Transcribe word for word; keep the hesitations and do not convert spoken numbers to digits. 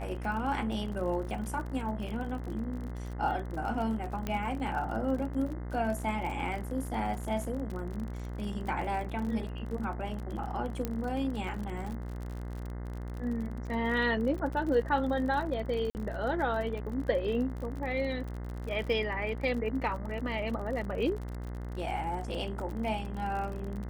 lại có anh em đồ chăm sóc nhau thì nó nó cũng ở đỡ hơn là con gái mà ở đất nước uh, xa lạ, xứ xa xa xứ của mình. Thì hiện tại là trong thời gian du học là em cũng ở chung với nhà anh nè. Ừ. À, nếu mà có người thân bên đó vậy thì đỡ rồi, vậy cũng tiện, cũng phải vậy thì lại thêm điểm cộng để mà em ở lại Mỹ. Dạ thì em cũng đang uh,